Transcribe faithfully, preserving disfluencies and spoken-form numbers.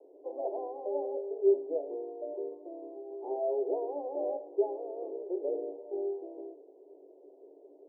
from the happiest day. I'll walk down the lane.